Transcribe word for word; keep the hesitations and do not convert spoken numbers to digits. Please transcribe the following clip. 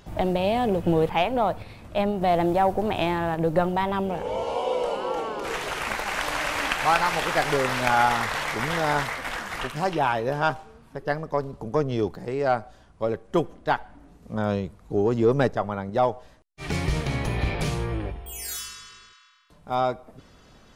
Em bé được mười tháng rồi. Em về làm dâu của mẹ là được gần ba năm rồi. ba năm một cái chặng đường à, cũng, à, cũng khá dài đó ha. Chắc chắn nó có, cũng có nhiều cái à, gọi là trục trặc à, của giữa mẹ chồng và nàng dâu. À,